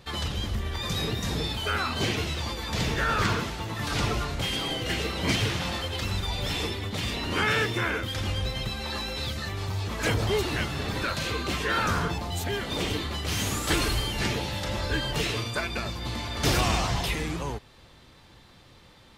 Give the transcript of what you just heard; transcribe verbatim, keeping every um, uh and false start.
Stand up. K O.